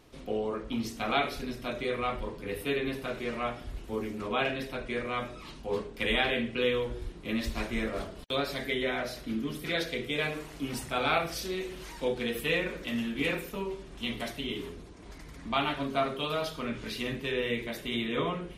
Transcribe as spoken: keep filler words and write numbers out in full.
por instalarse en esta tierra, por crecer en esta tierra, por innovar en esta tierra, por crear empleo en esta tierra. Todas aquellas industrias que quieran instalarse o crecer en El Bierzo y en Castilla y León. Van a contar todas con el presidente de Castilla y León